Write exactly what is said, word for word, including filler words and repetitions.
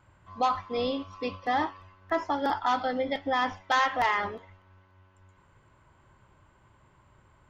Mockney, speaker, comes from an upper-middle-class background.